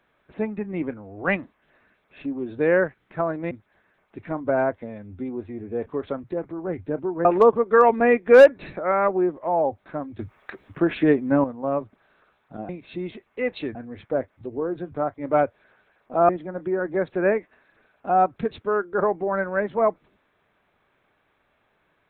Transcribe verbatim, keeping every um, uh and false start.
The thing didn't even ring. She was there telling me to come back and be with you today. Of course, I'm Deborah Ray. Deborah Ray. A local girl made good. Uh, we've all come to appreciate, know, and love. Uh, she's itching and respect the words I'm talking about. Uh, he's going to be our guest today. Uh, Pittsburgh girl, born and raised. Well,